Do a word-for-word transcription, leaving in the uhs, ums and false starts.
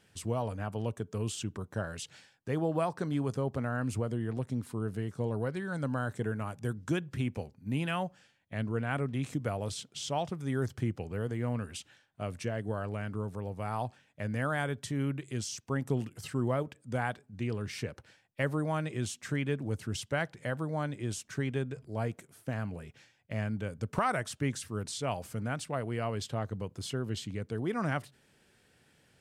as well and have a look at those supercars. They will welcome you with open arms, whether you're looking for a vehicle or whether you're in the market or not. They're good people. Nino and Renato De Cubelis, salt of the earth people. They're the owners of Jaguar Land Rover Laval, and their attitude is sprinkled throughout that dealership. Everyone is treated with respect. Everyone is treated like family. And uh, the product speaks for itself, and that's why we always talk about the service you get there. We don't have to